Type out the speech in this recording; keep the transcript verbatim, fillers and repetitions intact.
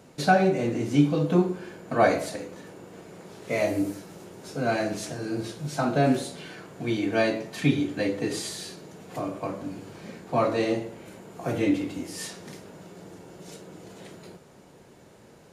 side and is equal to right side. And uh, sometimes we write three like this for, for, for the identities.